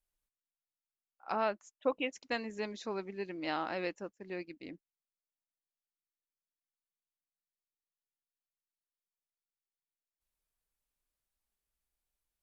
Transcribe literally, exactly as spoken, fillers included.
Aa, çok eskiden izlemiş olabilirim ya. Evet, hatırlıyor gibiyim.